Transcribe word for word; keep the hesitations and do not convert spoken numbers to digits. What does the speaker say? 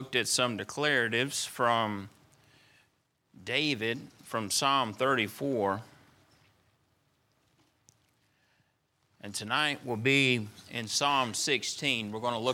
Looked at some declaratives from David from Psalm thirty-four. And tonight will be in Psalm sixteen. We're going to look